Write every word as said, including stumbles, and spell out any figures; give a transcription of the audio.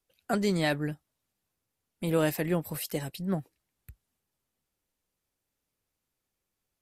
Indéniable. Mais il aurait fallu en profiter rapidement.